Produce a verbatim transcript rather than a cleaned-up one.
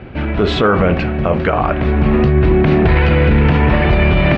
the servant of God.